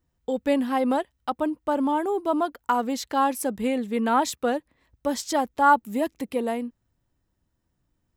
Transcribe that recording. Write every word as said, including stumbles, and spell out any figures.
Oppenheimer अपन परमाणु बमक आविष्कारसँ भेल विनाश पर पश्चाताप व्यक्त कयलनि।